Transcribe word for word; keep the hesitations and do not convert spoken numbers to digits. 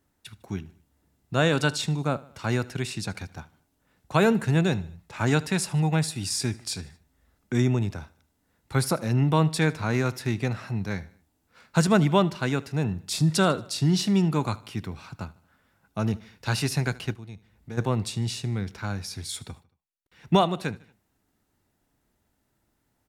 십구 일. 나의 여자친구가 다이어트를 시작했다. 과연 그녀는 다이어트에 성공할 수 있을지 의문이다. 벌써 N번째 다이어트이긴 한데 하지만 이번 다이어트는 진짜 진심인 것 같기도 하다. 아니, 다시 생각해보니 매번 진심을 다했을 수도. 뭐 아무튼